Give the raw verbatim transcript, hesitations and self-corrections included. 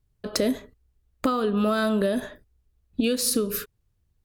Paul Mwanga, Yusuf